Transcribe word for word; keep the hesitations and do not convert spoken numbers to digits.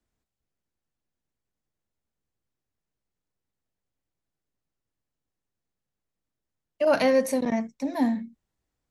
Yo, evet evet, değil mi?